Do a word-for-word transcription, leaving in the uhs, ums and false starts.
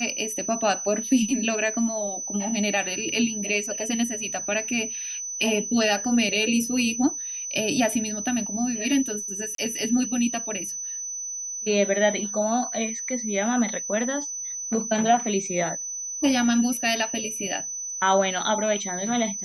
este papá por fin logra como, como generar el, el ingreso que se necesita para que eh, pueda comer él y su hijo, eh, y asimismo también como vivir, entonces es, es, es muy bonita por eso. Sí, es verdad. ¿Y cómo es que se llama? ¿Me recuerdas? Buscando la felicidad. Se llama En busca de la felicidad. Ah, bueno, aprovechando que me la